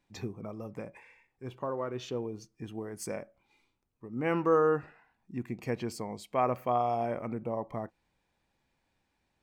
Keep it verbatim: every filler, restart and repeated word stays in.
do. And I love that. It's part of why this show is, is where it's at. Remember, you can catch us on Spotify, Underdog Podcast.